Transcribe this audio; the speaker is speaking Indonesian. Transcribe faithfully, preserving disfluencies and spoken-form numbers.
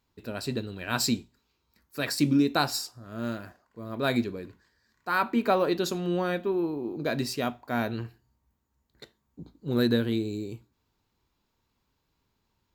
Iterasi dan numerasi. Fleksibilitas. Nah, kurang apa lagi coba itu. Tapi kalau itu semua itu nggak disiapkan, mulai dari